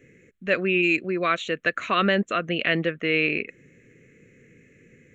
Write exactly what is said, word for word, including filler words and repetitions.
that we we watched it, the comments on the end of the